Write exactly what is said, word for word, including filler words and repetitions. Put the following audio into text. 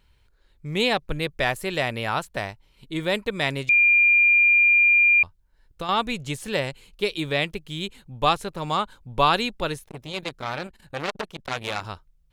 में अपने पैसे लैने आस्तै इवेंट मैनेजर गी धन्नवाद दिंदा आं, तां बी जिसलै के इवेंट गी बस्स थमां बाह्‌री परिस्थितियें दे कारण रद्द कीता गेआ हा।